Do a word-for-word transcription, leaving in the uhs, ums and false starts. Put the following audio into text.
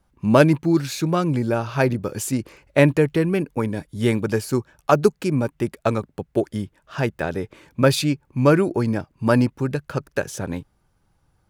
ꯃꯅꯤꯄꯨꯔ ꯁꯨꯃꯥꯡ ꯂꯤꯂꯥ ꯍꯥꯏꯔꯤꯕ ꯑꯁꯤ ꯑꯦꯟꯇꯔꯇꯦꯟꯃꯦꯟꯠ ꯑꯣꯏꯅ ꯌꯦꯡꯕꯗꯁꯨ ꯑꯗꯨꯛꯀꯤ ꯃꯇꯤꯛ ꯑꯉꯛꯄ ꯄꯣꯛꯏ ꯍꯥꯏ ꯇꯥꯔꯦ ꯃꯁꯤ ꯃꯔꯨꯑꯣꯏꯅ ꯃꯅꯤꯄꯨꯔꯗ ꯈꯛꯇ ꯁꯥꯟꯅꯩ꯫